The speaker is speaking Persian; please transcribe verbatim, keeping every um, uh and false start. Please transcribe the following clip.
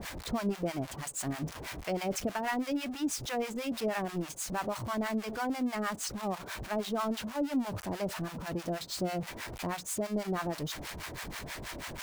تونی بنت هستند. بنت که برنده بیست جایزه گرمی است و با خوانندگان نسل‌ها و ژانرهای مختلف همکاری داشته، در سن نود و شش